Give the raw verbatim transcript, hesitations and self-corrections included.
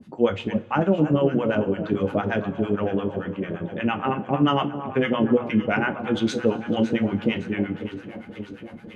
question. I don't know what I would do if I had to do it all over again. And I'm, I'm not big on looking back because it's the one thing we can't do.